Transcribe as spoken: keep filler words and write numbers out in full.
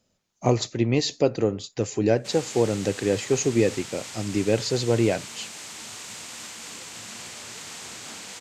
Els primers patrons de fullatge foren de creació soviètica, amb diverses variants.